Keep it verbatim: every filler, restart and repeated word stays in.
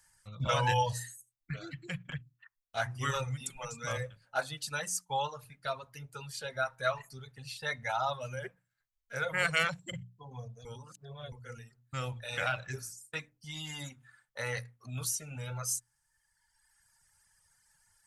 Nossa, aquilo Humor ali, muito, muito mano, é. top. A gente na escola ficava tentando chegar até a altura que ele chegava, né? Era muito Aham. bom, mano. Eu tinha uma época ali. Não, É, cara, eu sei que é, no cinema